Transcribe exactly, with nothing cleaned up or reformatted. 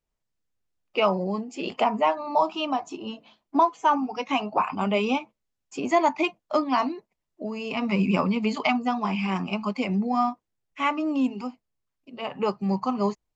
Kiểu, chị cảm giác mỗi khi mà chị móc xong một cái thành quả nào đấy ấy, chị rất là thích, ưng lắm. Ui, em phải hiểu như ví dụ em ra ngoài hàng em có thể mua hai mươi nghìn thôi, đ được một con gấu